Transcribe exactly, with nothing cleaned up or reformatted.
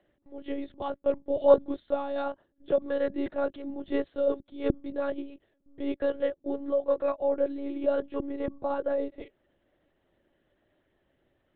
मुझे इस बात पर बहुत गुस्सा आया जब मैंने देखा कि मुझे सर्व किए बिना ही बेकर ने उन लोगों का ऑर्डर ले लिया जो मेरे बाद आए थे।